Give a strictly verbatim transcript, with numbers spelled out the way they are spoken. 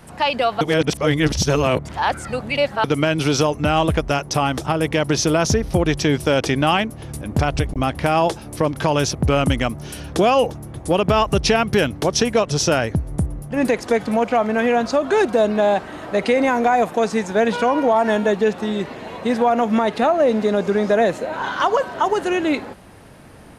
Kind of. We are just going Gebrselassie. That's Luglefa. The men's result now. Look at that time. Haile Gebrselassie, forty-two thirty-nine, and Patrick Macau from Collis Birmingham. Well, what about the champion? What's he got to say? Didn't expect Motra he ran so good, and uh, the Kenyan guy, of course, he's a very strong one, and uh, just he, he's one of my challenge, you know, during the race. I was I was really